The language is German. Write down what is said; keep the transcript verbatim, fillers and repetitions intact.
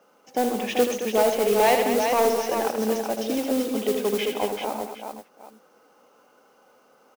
Dann unterstützte seither die Leitung des Hauses in administrativen und liturgischen Aufgaben.